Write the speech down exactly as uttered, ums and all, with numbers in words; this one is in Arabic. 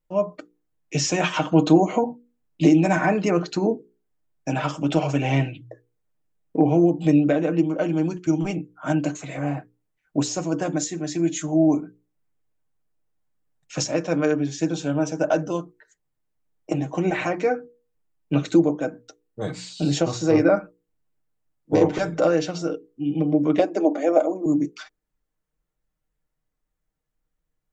جواب ازاي هخبط روحه، لان انا عندي مكتوب انا هخبط روحه في الهند، وهو من بقى قبل قبل ما يموت بيومين عندك في العراق، والسفر ده مسير مسيرة شهور. فساعتها ما- سيدنا سليمان ساعتها ادرك ان كل حاجه مكتوبه بجد، ان ماشي شخص زي ده بقى واو. بجد اه شخص م- م- بجد مبهره قوي.